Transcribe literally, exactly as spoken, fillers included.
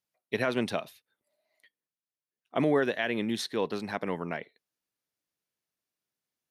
It has been tough. I'm aware that adding a new skill doesn't happen overnight.